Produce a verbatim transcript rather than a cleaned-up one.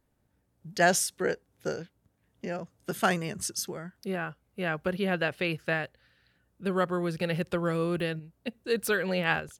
desperate the, you know, the finances were. Yeah, yeah. But he had that faith that the rubber was going to hit the road, and it certainly has.